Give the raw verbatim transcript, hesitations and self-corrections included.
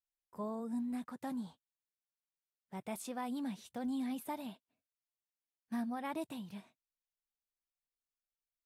幸運なことに、私は今人に愛され、守られている。